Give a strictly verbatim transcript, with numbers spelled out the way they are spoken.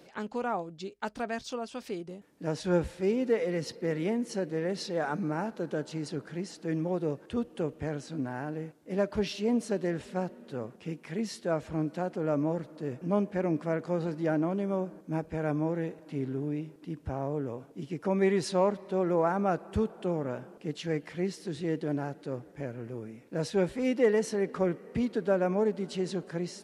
ancora oggi, attraverso la sua fede. La sua fede è l'esperienza dell'essere amato da Gesù Cristo in modo tutto personale e la coscienza del fatto che Cristo ha affrontato la morte non per un qualcosa di anonimo, ma per amore di Lui, di Paolo, e che come risorto lo ama tuttora, che cioè Cristo si è donato per Lui. La sua fede è l'essere colpito dall'amore di Gesù Cristo